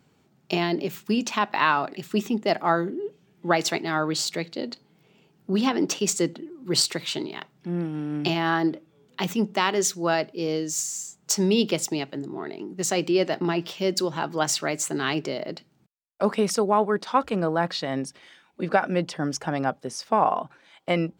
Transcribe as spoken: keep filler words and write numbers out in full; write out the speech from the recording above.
And if we tap out, if we think that our rights right now are restricted, we haven't tasted restriction yet. Mm. And I think that is what is, to me, gets me up in the morning. This idea that my kids will have less rights than I did. Okay, so while we're talking elections, we've got midterms coming up this fall. And